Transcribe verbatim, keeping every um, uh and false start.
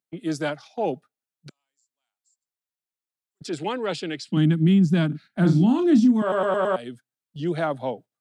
is that hope dies last. Which, as one Russian explained, it means that as long as you are alive, you have hope.